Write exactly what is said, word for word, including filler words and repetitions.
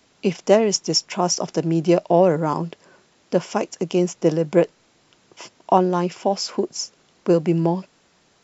If there is distrust of the media all around, the fight against deliberate online falsehoods will be more